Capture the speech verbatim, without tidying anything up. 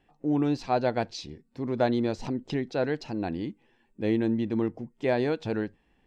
우는 사자같이 두루다니며 삼킬 자를 찾나니 너희는 믿음을 굳게 하여 저를